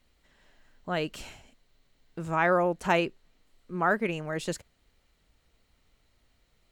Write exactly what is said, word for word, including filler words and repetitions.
like viral type marketing where it's just